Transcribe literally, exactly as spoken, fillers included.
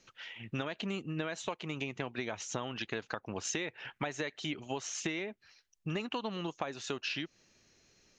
Não é que não é só que ninguém tem a obrigação de querer ficar com você, mas é que você nem todo mundo faz o seu tipo.